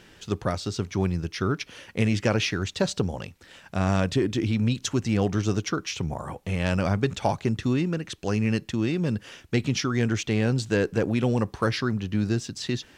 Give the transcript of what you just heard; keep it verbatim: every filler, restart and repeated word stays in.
to the process of joining the church, and he's got to share his testimony. Uh, to, to, he meets with the elders of the church tomorrow, and I've been talking to him and explaining it to him and making sure he understands that that we don't want to pressure him to do this. It's his